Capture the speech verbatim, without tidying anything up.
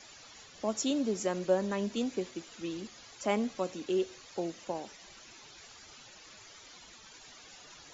fourteen December nineteen fifty-three, ten forty-eight oh four.